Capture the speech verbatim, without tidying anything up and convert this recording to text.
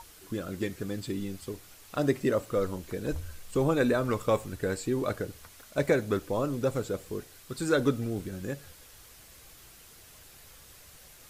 يعني كمان جايين. سو عندي كتير افكار هون كانت. سو هون اللي عمله خاف من كاسي واكل اكلت بالبان ودفع شفور which is a good move يعني.